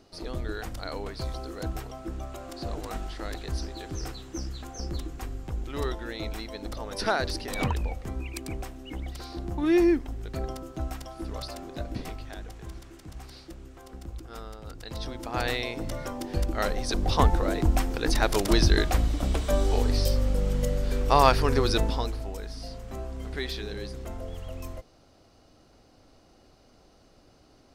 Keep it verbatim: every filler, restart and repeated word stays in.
I was younger, I always used the red one. So I wanted to try and get something different. Blue or green, leave in the comments. Ha, just kidding, I already bought blue. Woo! Okay. Thrusting with that pink hat of it. Uh, and should we buy... Alright, he's a punk, right? But let's have a wizard voice. Oh, if only there was a punk voice. I'm pretty sure there isn't.